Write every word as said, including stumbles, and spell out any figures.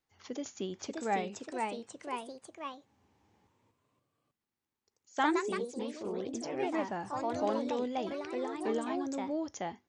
For the seed to grow. To grow. To grow. To grow. Some, Some seeds may fall into a river, river pond, pond or lake, relying, relying on the water